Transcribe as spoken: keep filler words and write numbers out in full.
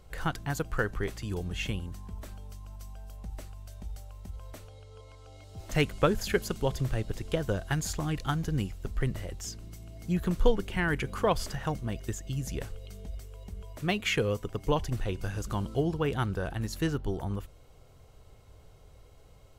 cut as appropriate to your machine. Take both strips of blotting paper together and slide underneath the print heads. You can pull the carriage across to help make this easier. Make sure that the blotting paper has gone all the way under and is visible on the